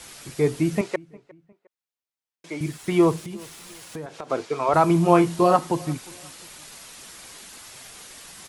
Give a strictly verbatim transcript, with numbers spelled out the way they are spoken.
que dicen que, dicen que, dicen que ir sí o sí a esta versión. Ahora mismo hay todas las posibilidades.